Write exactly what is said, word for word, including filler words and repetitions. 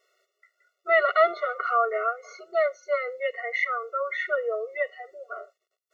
为了安全考量，新干线月台上都设有月台木门，